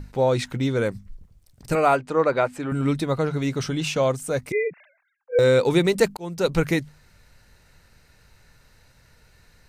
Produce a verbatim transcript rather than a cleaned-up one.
puoi scrivere. Tra l'altro, ragazzi, l'ultima cosa che vi dico sugli shorts è che eh, ovviamente conta, perché